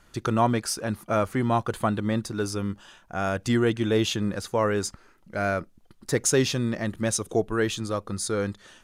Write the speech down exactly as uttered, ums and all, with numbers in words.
economics and uh, free market fundamentalism, uh, deregulation as far as uh, taxation and massive corporations are concerned,